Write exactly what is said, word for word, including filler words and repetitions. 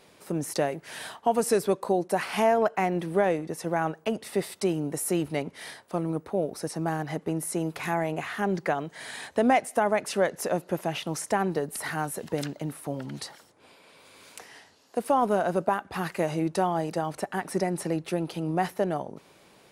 from Stowe. Officers were called to Hale End Road at around eight fifteen this evening, following reports that a man had been seen carrying a handgun. The Met's Directorate of Professional Standards has been informed. The father of a backpacker who died after accidentally drinking methanol